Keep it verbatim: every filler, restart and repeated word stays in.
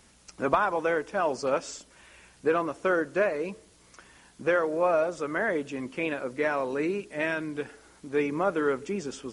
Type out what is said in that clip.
The Bible there tells us that on the third day there was a marriage in Cana of Galilee, and the mother of Jesus was